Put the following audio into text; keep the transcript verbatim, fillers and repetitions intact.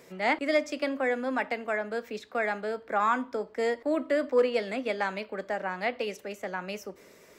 இதுல சிக்கன் குழம்பு, மட்டன் குழம்பு, ஃபிஷ் குழம்பு, பிரான் தொக்கு, கூட்டு, பொரியல்னு எல்லாமே கொடுத்துட்றாங்க. டேஸ்ட் வைஸ் எல்லாமே சூப்பர்.